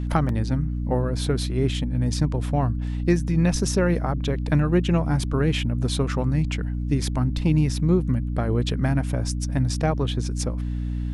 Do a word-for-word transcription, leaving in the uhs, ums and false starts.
Communism, or association in a simple form, is the necessary object and original aspiration of the social nature, the spontaneous movement by which it manifests and establishes itself.